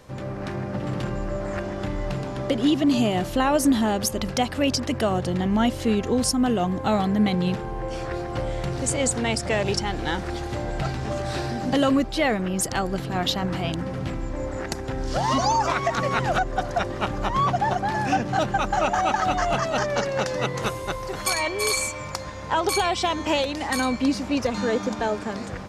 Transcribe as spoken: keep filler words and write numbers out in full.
But even here, flowers and herbs that have decorated the garden and my food all summer long are on the menu. This is the most girly tent now. Along with Jeremy's elderflower champagne. To friends, elderflower champagne and our beautifully decorated bell tent.